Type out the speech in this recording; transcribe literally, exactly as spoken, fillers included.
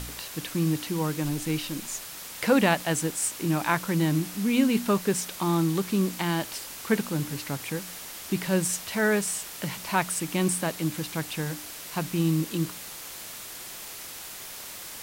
between the two organizations. CODAT, as its you know acronym, really focused on looking at critical infrastructure because terrorist attacks against that infrastructure have been increased.